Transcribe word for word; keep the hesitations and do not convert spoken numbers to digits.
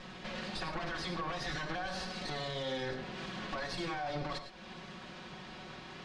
Ya cuatro o cinco meses atrás eh, parecía imposible.